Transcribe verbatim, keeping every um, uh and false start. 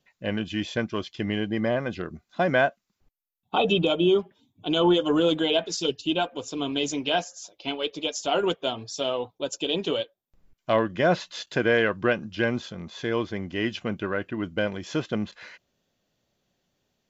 Energy Central's community manager. Hi, Matt. Hi, D W. I know we have a really great episode teed up with some amazing guests. I can't wait to get started with them, so let's get into it. Our guests today are Brent Jensen, Sales Engagement Director with Bentley Systems,